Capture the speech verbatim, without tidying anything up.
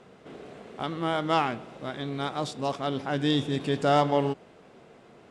أما بعد، فإن أصدق الحديث كتاب الله